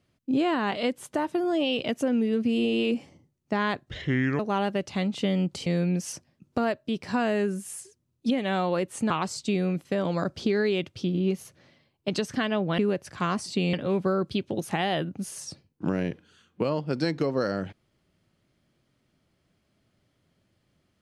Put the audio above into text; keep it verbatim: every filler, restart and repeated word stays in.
Yeah, it's definitely, it's a movie that paid a lot of attention to, but because, you know, it's not costume film or period piece, it just kind of went to its costume over people's heads. Right. Well, it didn't go over our